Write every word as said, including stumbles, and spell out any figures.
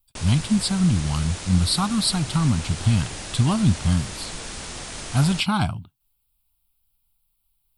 nineteen seventy-one in Masato, Saitama, Japan, to loving parents. As a child,